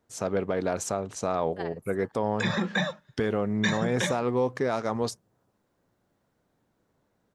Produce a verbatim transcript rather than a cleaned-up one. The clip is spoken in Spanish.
saber bailar salsa o Salsa. reggaetón, pero no es algo que hagamos